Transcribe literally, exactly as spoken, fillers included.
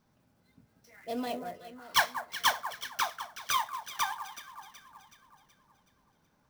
It might work.